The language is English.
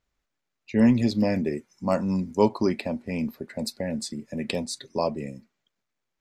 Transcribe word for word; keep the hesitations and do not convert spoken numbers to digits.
During his mandate, Martin vocally campaigned for transparency and against lobbying.